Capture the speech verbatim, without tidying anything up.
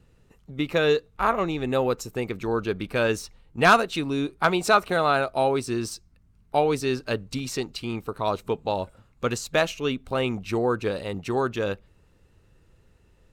because I don't even know what to think of Georgia, because now that you lose, I mean, South Carolina always is, always is a decent team for college football, but especially playing Georgia, and Georgia